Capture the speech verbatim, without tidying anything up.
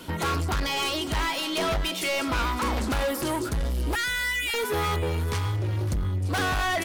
Fanfane iga ile obitrema. Marzuk, Marzuk, Marzuk.